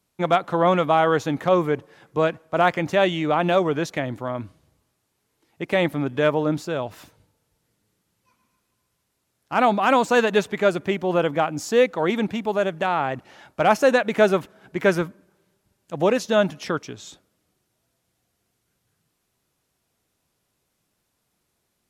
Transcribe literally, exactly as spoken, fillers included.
about coronavirus and COVID, but, but I can tell you, I know where this came from. It came from the devil himself. I don't, I don't say that just because of people that have gotten sick or even people that have died, but I say that because of, because of, of what it's done to churches.